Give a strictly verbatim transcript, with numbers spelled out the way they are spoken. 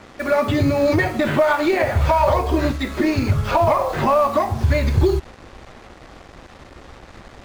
Les blancs qui nous mettent des barrières, entre nous c'est pire, on se drogue, on se fait des coups.